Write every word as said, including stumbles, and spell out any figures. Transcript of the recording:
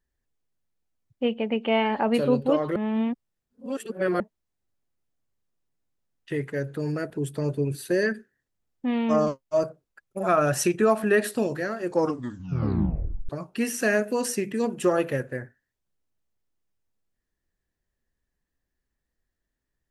ठीक है ठीक है, अभी तू चलो तो पूछ। अगला हम्म। पूछ मैं। ठीक है, तो मैं पूछता हूँ तुमसे। हम्म। सिटी ऑफ लेक्स तो हो गया, एक और बताओ, किस शहर को सिटी ऑफ जॉय कहते हैं?